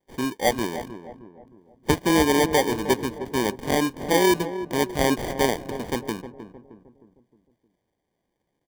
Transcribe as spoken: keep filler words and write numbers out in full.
see everywhere. First thing we're going to look at is the difference between a times paid and a times spent.